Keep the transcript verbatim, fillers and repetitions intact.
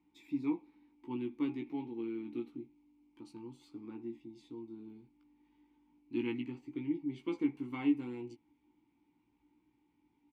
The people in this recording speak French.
suffisant pour ne pas dépendre d'autrui. Personnellement, ce serait ma définition de, de la liberté économique, mais je pense qu'elle peut varier d'un individu.